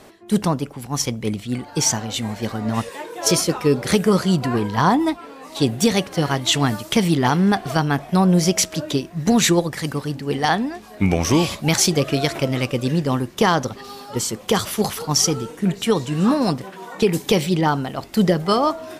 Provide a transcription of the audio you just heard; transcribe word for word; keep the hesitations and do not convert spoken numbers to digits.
tout en découvrant cette belle ville et sa région environnante. C'est ce que Grégory Douélan, qui est directeur adjoint du Cavillam, va maintenant nous expliquer. Bonjour Grégory Douélan. Bonjour. Merci d'accueillir Canal Académie dans le cadre de ce carrefour français des cultures du monde qu'est le Cavillam. Alors tout d'abord,